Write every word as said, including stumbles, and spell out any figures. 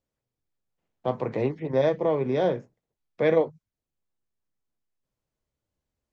O sea, porque hay infinidad de probabilidades. Pero